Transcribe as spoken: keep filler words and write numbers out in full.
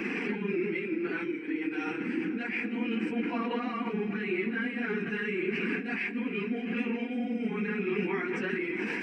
من أمرنا نحن الفقراء بين يديك نحن المضرون المعترف